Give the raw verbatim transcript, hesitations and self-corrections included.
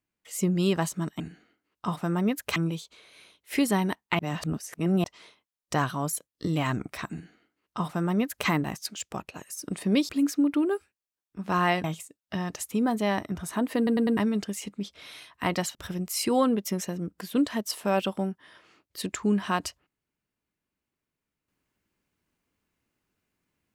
Resümee, was man ein, auch wenn man jetzt klanglich für seine Einwertungslinien daraus lernen kann. Auch wenn man jetzt kein Leistungssportler ist. Und für mich Lieblingsmodule, weil ich äh, das Thema sehr interessant finde. In einem interessiert mich all das, was Prävention bzw. mit Gesundheitsförderung zu tun hat.